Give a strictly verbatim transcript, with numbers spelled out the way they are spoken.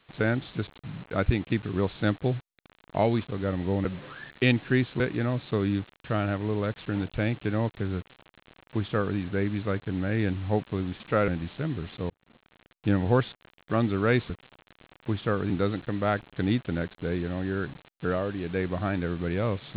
sense. Just, I think, keep it real simple. Always still got them going to increase it, you know, so you try and have a little extra in the tank, you know, because if we start with these babies like in May, and hopefully we try it in December. So, you know, a horse runs a race. If we start and doesn't come back and eat the next day, you know, you're you're already a day behind everybody else. So